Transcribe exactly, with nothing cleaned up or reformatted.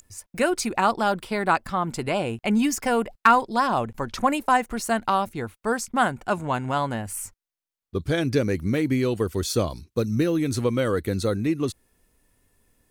Go to out loud care dot com today and use code OUTLOUD for twenty-five percent off your first month of One Wellness. The pandemic may be over for some, but millions of Americans are needless.